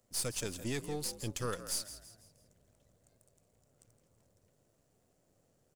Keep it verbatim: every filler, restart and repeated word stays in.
such as vehicles and turrets.